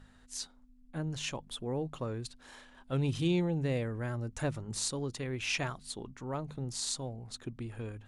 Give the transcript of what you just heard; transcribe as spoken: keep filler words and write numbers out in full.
and the shops were all closed. Only here and there around the tavern solitary shouts or drunken songs could be heard.